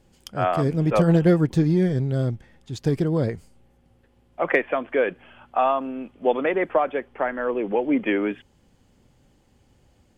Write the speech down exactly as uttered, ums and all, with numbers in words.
Okay, um, let me so, turn it over to you and uh, just take it away. Okay, sounds good. Um, well, the Mayday Project, primarily what we do is